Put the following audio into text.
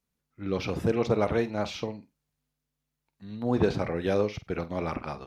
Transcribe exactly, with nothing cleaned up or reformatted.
Los ocelos de la reina son muy desarrollados pero no alargados.